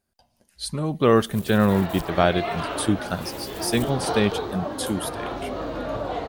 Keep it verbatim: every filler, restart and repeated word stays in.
Snowblowers can generally be divided into two classes: single-stage and two-stage.